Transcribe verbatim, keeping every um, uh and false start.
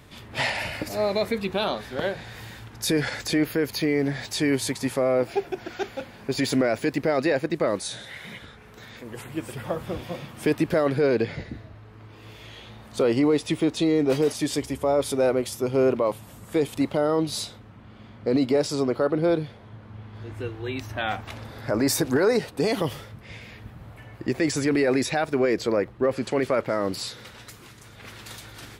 Uh, about fifty pounds, right? Two, two fifteen, two sixty-five. Let's do some math. fifty pounds, yeah, fifty pounds. Forget the carbon one. fifty pound hood. So he weighs two fifteen, the hood's two sixty-five, so that makes the hood about fifty pounds. Any guesses on the carbon hood? It's at least half. At least, really? Damn. You think it's gonna be at least half the weight, so like roughly twenty-five pounds.